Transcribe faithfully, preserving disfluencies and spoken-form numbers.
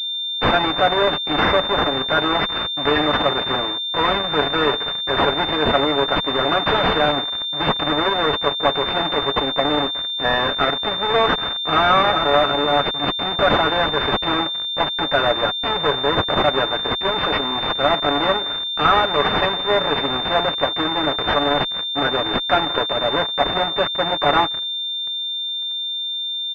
sanitarios y sociosanitarios de nuestra región. Hoy, desde el Servicio de Salud de Castilla-La Mancha, se han distribuido estos cuatrocientos ochenta mil eh, artículos a, a las distintas áreas de gestión hospitalaria. Y desde estas áreas de gestión se suministrará también a los centros residenciales que atienden a personas mayores, tanto para los pacientes como para